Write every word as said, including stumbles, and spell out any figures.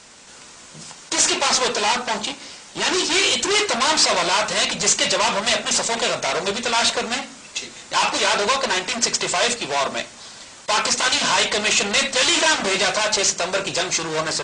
किसके पास वो इत्तलात पहुंची? यानी ये इतने तमाम सवालात हैं कि जिसके जवाब हमें अपने सफों के गद्दारों में भी तलाश करने हैं। आपको याद होगा कि नाइनटीन सिक्सटी फाइव की वॉर में पाकिस्तानी हाई कमीशन ने टेलीग्राम भेजा था छह सितंबर की जंग शुरू होने से